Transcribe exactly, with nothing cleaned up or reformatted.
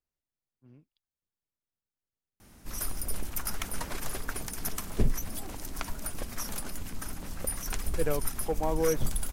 Ujú. Pero, ¿cómo hago eso?